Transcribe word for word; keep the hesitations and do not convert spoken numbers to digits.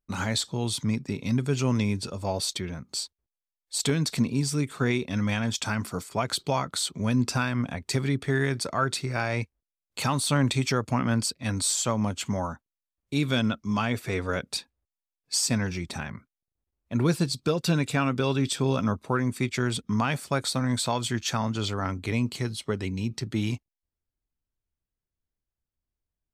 and high schools meet the individual needs of all students. Students can easily create and manage time for flex blocks, win time, activity periods, R T I, counselor and teacher appointments, and so much more. Even my favorite, Synergy Time. And with its built-in accountability tool and reporting features, MyFlexLearning solves your challenges around getting kids where they need to be